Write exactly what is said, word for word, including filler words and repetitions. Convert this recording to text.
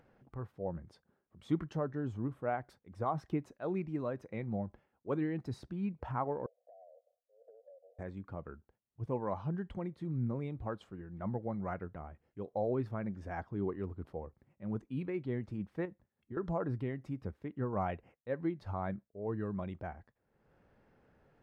performance. From superchargers, roof racks, exhaust kits, L E D lights, and more, whether you're into speed, power, or style, has you covered. With over one hundred twenty-two million parts for your number one ride or die, you'll always find exactly what you're looking for. And with eBay Guaranteed Fit, your part is guaranteed to fit your ride every time or your money back.